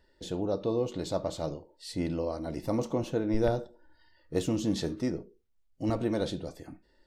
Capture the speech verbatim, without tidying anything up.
Seguro a todos les ha pasado. Si lo analizamos con serenidad, es un sinsentido, una primera situación.